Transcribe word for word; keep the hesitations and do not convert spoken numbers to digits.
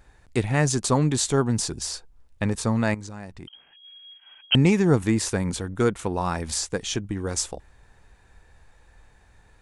It has its own disturbances and its own anxiety. And neither of these things are good for lives that should be restful.